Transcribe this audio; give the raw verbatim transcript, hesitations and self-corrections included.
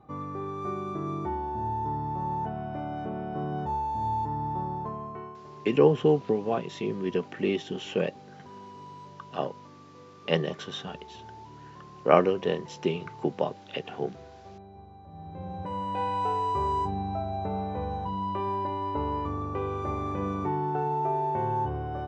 It also provides him with a place to sweat out and exercise, rather than staying cooped up at home.